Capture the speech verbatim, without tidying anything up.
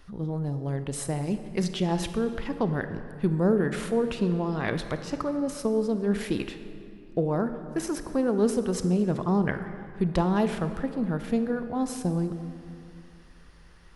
Little Nell learned to say, is Jasper Pecklemerton, who murdered fourteen wives by tickling the soles of their feet. Or, this is Queen Elizabeth's maid of honor, who died from pricking her finger while sewing